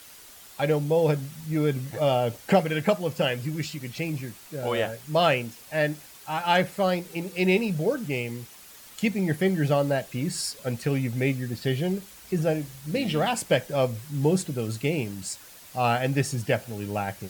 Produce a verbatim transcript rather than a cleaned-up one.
I know Mo had you had uh, commented a couple of times. You wish you could change your uh, oh, yeah. mind, and I, I find in, in any board game, keeping your fingers on that piece until you've made your decision is a major aspect of most of those games, uh, and this is definitely lacking.